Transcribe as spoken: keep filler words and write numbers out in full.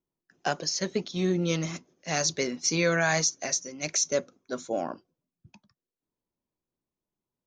A Pacific Union has been theorized as the next step of the forum.